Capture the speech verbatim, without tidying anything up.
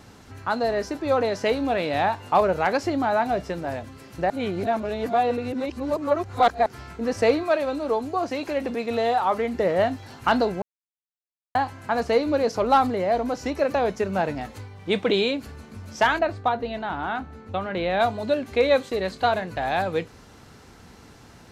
அந்த ரெசிபியோடைய செய்முறையை அவர் ரகசியமாக தாங்க வச்சுருந்தாரு. இந்த செய்முறை வந்து ரொம்ப சீக்ரெட் பிகில் அப்படின்ட்டு அந்த அந்த செய்முறையை சொல்லாமலேயே ரொம்ப சீக்ரெட்டாக வச்சுருந்தாருங்க. இப்படி சாண்டர்ஸ் பார்த்தீங்கன்னா தன்னுடைய முதல் கேஎஃப்சி ரெஸ்டாரண்ட்டை வெட்